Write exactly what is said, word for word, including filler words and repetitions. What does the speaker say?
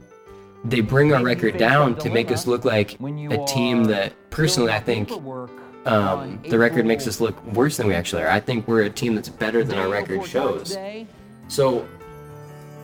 they bring our record down to make us look like a team that, personally, I think um, the record makes us look worse than we actually are. I think we're a team that's better than our record shows. So